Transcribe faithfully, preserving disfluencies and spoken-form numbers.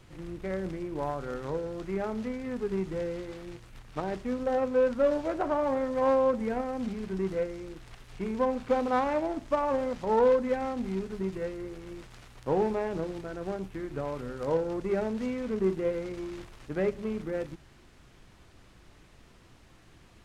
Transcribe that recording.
Carry me water, oh, de-um-de-oodly day. My true love lives over the holler, oh, de-um-de-oodly day. She won't come and I won't follow, oh, de-um-de-oodly day. Oh man, oh man, I want your daughter, oh, de-um-de-oodly day, to make me bread.